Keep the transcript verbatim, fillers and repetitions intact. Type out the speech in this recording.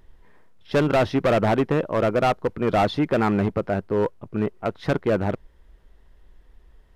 चंद्र राशि पर आधारित है और अगर आपको अपनी राशि का नाम नहीं पता है तो अपने अक्षर के आधार